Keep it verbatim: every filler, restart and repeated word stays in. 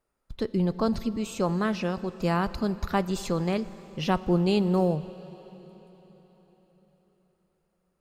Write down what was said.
une contribution majeure au théâtre traditionnel japonais no.